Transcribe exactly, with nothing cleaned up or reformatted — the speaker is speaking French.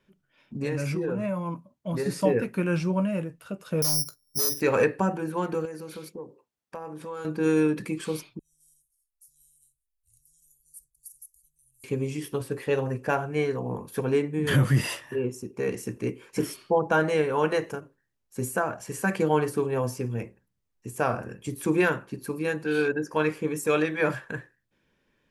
Et Bien la sûr, journée, on, on se bien sûr, sentait que la journée, elle est très très longue. bien sûr. Et pas besoin de réseaux sociaux. Pas besoin de, de quelque chose qui écrivait juste nos secrets dans les carnets, dans- sur les murs. Oui, Et c'était, c'était, c'était spontané et honnête, hein. C'est ça, c'est ça qui rend les souvenirs aussi vrais. C'est ça. Tu te souviens, tu te souviens de, de ce qu'on écrivait sur les murs.